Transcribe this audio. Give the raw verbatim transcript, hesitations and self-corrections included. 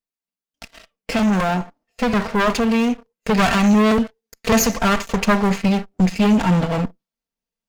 Camera, Figure Quarterly, Figure Annual, Classic Art Photography und vielen anderen.